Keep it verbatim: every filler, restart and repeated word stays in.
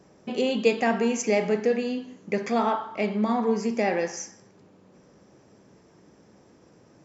D N A Database Laboratory The Club and Mount Rosie Terrace